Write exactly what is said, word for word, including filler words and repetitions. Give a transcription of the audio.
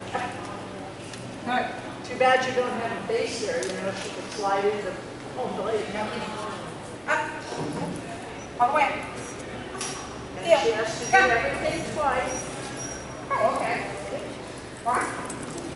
Too bad you don't have a base there, you know, she could slide into home blade. Up. All the way. And yeah. She has to do everything twice. Oh, okay. What?